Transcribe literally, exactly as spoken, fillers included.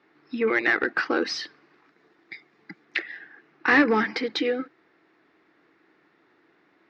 You were never close. I wanted you.